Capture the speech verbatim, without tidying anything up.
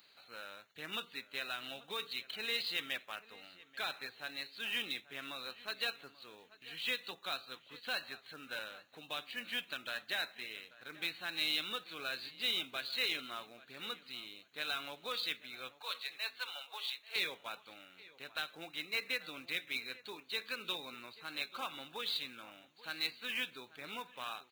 Pemutsi tela ngogoji keleshe me patung. Kate sane sujuni pemaga sajatatsu. Jushe tokasa kusaji tsanda. Kumba chunchu tanda jate. Rambi sane yamutsu la jijiyimba sheyo nagung pemutsi. Tela ngogoshe biga koji netsa mambushi teyo patung. Teta kongi netedung debiga tu jekando no sane ka mambushi no. Sane sujudu pemupa.